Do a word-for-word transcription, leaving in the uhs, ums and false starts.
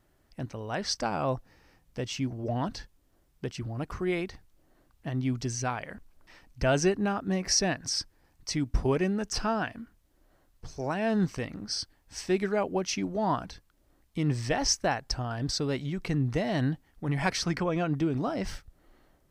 and the lifestyle that you want, that you want to create, and you desire. Does it not make sense to put in the time, plan things, figure out what you want, invest that time so that you can then, when you're actually going out and doing life,